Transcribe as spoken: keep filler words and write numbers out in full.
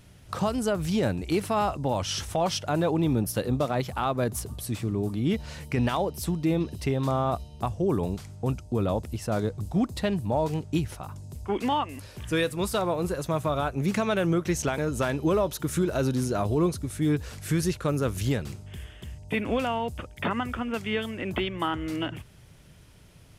Konservieren. Eva Brosch forscht an der Uni Münster im Bereich Arbeitspsychologie genau zu dem Thema Erholung und Urlaub. Ich sage guten Morgen, Eva. Guten Morgen. So, jetzt musst du aber uns erstmal verraten, wie kann man denn möglichst lange sein Urlaubsgefühl, also dieses Erholungsgefühl, für sich konservieren? Den Urlaub kann man konservieren, indem man